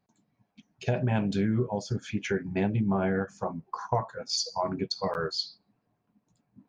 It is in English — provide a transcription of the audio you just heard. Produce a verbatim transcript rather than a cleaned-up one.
Katmandu also featured Mandy Meyer from Krokus on guitars.